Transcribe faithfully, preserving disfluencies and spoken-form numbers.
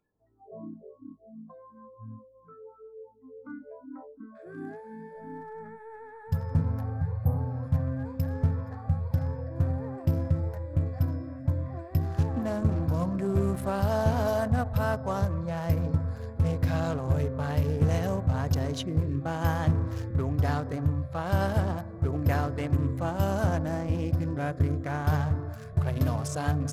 นั่งมองดูฟ้านภากว้างใหญ่เมฆาลอยไปแล้วพาใจชื่นบานดวงดาวเต็มฟ้าดวงดาวเต็มฟ้าในคืนราตรีกาลใครหนอสร้าง